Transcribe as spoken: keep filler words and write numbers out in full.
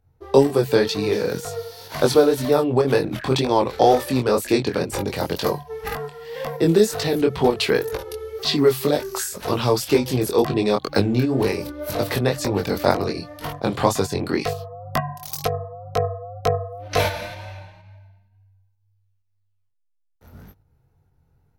over thirty years, as well as young women putting on all-female skate events in the capital. In this tender portrait, she reflects on how skating is opening up a new way of connecting with her family and processing grief.